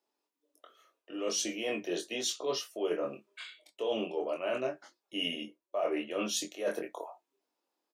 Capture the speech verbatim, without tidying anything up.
Los siguientes discos fueron "Tongo Banana" y "Pabellón Psiquiátrico".